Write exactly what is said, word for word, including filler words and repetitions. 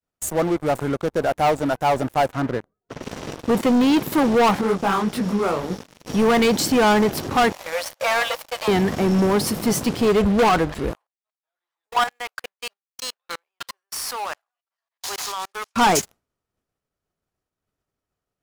One week we have relocated one thousand, one thousand five hundred. With the need for water bound to grow, U N H C R and its partners airlifted in a more sophisticated water drill. One that could dig deeper into the soil with longer pipes.